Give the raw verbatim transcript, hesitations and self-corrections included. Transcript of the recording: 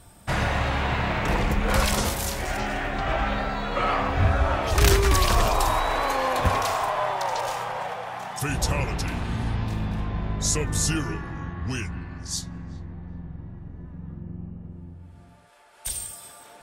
Fatality. Sub-Zero wins.